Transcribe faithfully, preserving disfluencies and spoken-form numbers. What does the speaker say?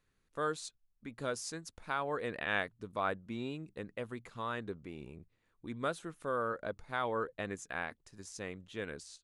First, because since power and act divide being and every kind of being, we must refer a power and its act to the same genus,